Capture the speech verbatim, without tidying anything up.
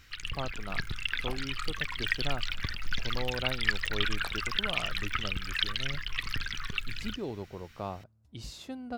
パートナー、そういう人たちですらこのラインを超えるっていうことはできないんですよね。いちびょうどころか一瞬だっ